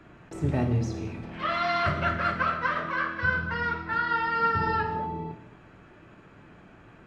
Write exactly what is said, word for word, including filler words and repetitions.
Some bad news for you.